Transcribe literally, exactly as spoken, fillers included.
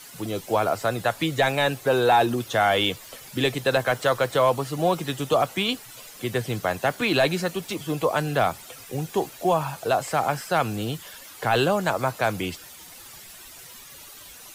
punya kuah laksa ni. Tapi jangan terlalu cair. Bila kita dah kacau-kacau apa semua, kita tutup api, kita simpan. Tapi lagi satu tips untuk anda. Untuk kuah laksa asam ni, kalau nak makan base